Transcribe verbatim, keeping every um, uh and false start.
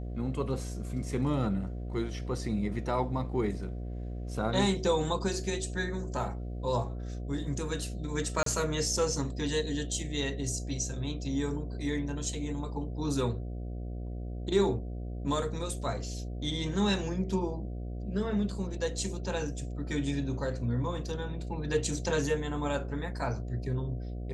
Não todo fim de semana, coisa tipo assim, evitar alguma coisa, sabe? É, então, uma coisa que eu ia te perguntar, ó, então eu vou te, eu vou te passar a minha situação, porque eu já, eu já tive esse pensamento e eu, nunca, eu ainda não cheguei numa conclusão. Eu moro com meus pais e não é muito, não é muito convidativo trazer, tipo, porque eu divido o quarto com meu irmão, então não é muito convidativo trazer a minha namorada pra minha casa, porque eu não...